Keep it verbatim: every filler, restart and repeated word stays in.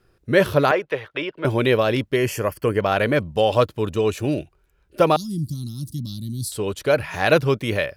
मैं खलाई तहक़ीक़ में होने वाली पेशरफ़्तों के बारे में बहुत पुरजोश हूँ! तमाम इम्कानात के बारे में सोच कर हैरत होती है।